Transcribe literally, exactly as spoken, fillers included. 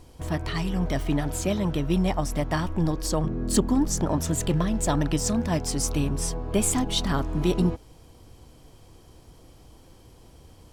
Verteilung der finanziellen Gewinne aus der Datennutzung zugunsten unseres gemeinsamen Gesundheitssystems. Deshalb starten wir in